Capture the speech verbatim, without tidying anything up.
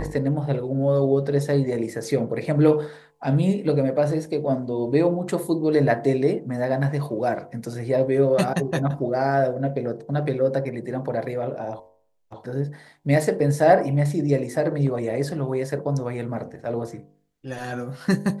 tenemos de algún modo u otro esa idealización. Por ejemplo, a mí lo que me pasa es que cuando veo mucho fútbol en la tele, me da ganas de jugar. Entonces ya veo alguna jugada, una pelota, una pelota que le tiran por arriba a... Entonces me hace pensar y me hace idealizar, me digo, ya, eso lo voy a hacer cuando vaya el martes, algo así. Claro.